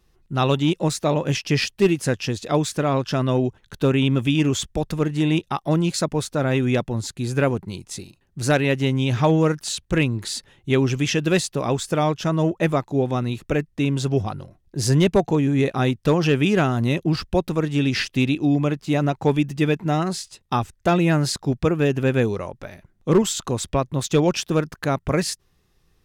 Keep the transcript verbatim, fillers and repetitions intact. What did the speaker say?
Na lodi ostalo ešte štyridsaťšesť Austrálčanov, ktorým vírus potvrdili a o nich sa postarajú japonskí zdravotníci. V zariadení Howard Springs je už vyše dvesto Austrálčanov evakuovaných predtým z Wuhanu. Znepokojuje aj to, že v Iráne už potvrdili štyri úmrtia na covid devätnásť a v Taliansku prvé dve v Európe. Rusko s platnosťou od štvrtka prestalo